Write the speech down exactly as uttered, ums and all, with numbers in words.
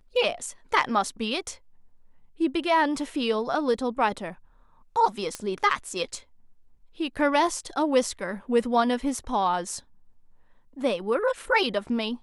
Yes, that must be it. He began to feel a little brighter. Obviously, that's it. He caressed a whisker with one of his paws. They were afraid of me.